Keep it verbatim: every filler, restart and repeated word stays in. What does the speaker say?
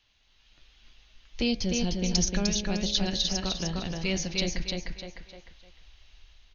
Theatres had been discouraged by the Church of Scotland and fears of Jacob.